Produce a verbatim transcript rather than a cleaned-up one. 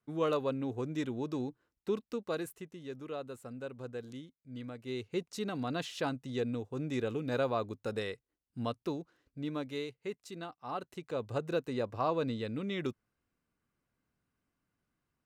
ನಿವ್ವಳವನ್ನು ಹೊಂದಿರುವುದು ತುರ್ತು ಪರಿಸ್ಥಿತಿ ಎದುರಾದ ಸಂದರ್ಭದಲ್ಲಿ ನಿಮಗೆ ಹೆಚ್ಚಿನ ಮನಶ್ಶಾಂತಿಯನ್ನು ಹೊಂದಿರಲು ನೆರವಾಗುತ್ತದೆ ಮತ್ತು ನಿಮಗೆ ಹೆಚ್ಚಿನ ಆರ್ಥಿಕ ಭದ್ರತೆಯ ಭಾವನೆಯನ್ನು ನೀಡುತ್ತದೆ.